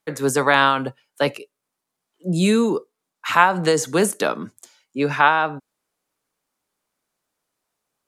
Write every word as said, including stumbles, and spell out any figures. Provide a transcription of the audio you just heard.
was around, like, you have this wisdom. You have